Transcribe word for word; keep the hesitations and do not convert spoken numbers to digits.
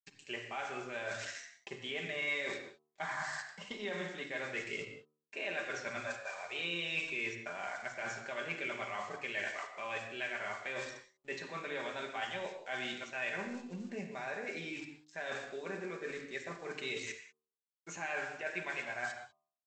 ¿qué le pasa? O sea, ¿qué tiene? Y ya me explicaron de que, que la persona no estaba bien, que estaba, no estaba en su cabeza y que lo amarraba porque le agarraba, le agarraba feo. De hecho, cuando lo llevaban al baño, había, o sea, era un, un desmadre y, o sea, pobres de los de limpieza porque, o sea, ya te imaginarás.